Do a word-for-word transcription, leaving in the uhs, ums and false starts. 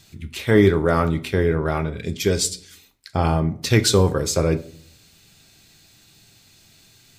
you carry it around, you carry it around, and it just um, takes over. It's that I